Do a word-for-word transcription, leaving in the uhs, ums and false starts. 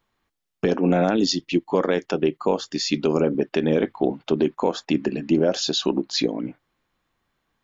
Per un'analisi più corretta dei costi si dovrebbe tenere conto dei costi delle diverse soluzioni.